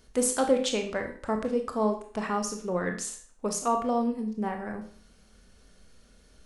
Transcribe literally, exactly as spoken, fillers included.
This other chamber, properly called the House of Lords, was oblong and narrow.